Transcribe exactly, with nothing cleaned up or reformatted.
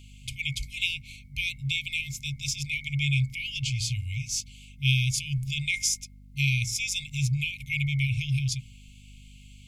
twenty twenty, but they've announced that this is now going to be an anthology series. Uh, so the next uh, season is not going to be about Hill House.